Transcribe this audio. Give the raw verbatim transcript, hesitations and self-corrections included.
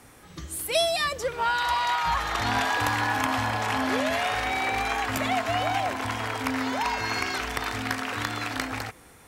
See ya, Jamal! Yeah, baby!